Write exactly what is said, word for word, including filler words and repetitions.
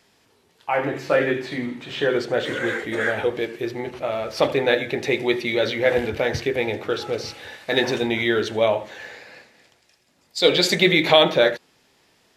I'm excited to, to share this message with you, and I hope it is uh, something that you can take with you as you head into Thanksgiving and Christmas and into the new year as well. So just to give you context,